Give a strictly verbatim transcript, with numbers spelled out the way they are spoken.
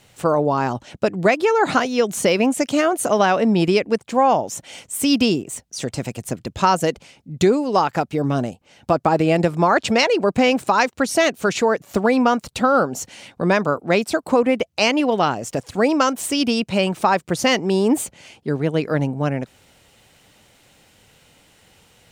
for a while. But regular high-yield savings accounts allow immediate withdrawals. C Ds, certificates of deposit, do lock up your money. But by the end of March, many were paying five percent for short three-month terms. Remember, rates are quoted annualized. A three-month C D paying five percent means you're really earning one and a